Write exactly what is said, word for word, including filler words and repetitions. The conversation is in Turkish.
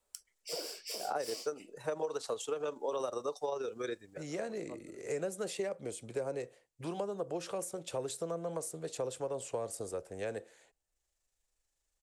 Ayrıca hem orada çalışıyorum hem oralarda da kovalıyorum, öyle diyeyim yani. Yani en azından şey yapmıyorsun. Bir de hani durmadan da boş kalsın, çalıştığını anlamazsın ve çalışmadan soğarsın zaten. Yani